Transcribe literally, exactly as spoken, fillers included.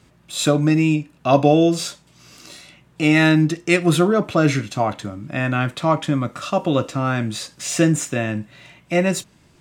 so many a-bowls. And it was a real pleasure to talk to him. And I've talked to him a couple of times since then. And it's